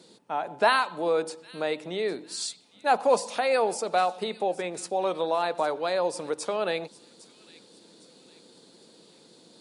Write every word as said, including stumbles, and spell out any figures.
Uh, that would make news. Now, of course, tales about people being swallowed alive by whales and returning